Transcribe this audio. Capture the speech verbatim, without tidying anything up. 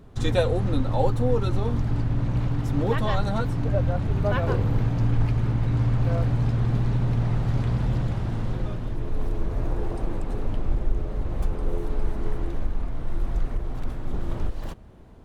Steht da oben ein Auto oder so, das Motor anhat? Ja.